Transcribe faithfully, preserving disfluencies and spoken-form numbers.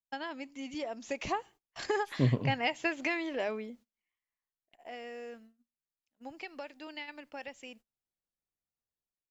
انا مدي دي امسكها. كان احساس جميل قوي. أم، ممكن برضو نعمل باراسيل.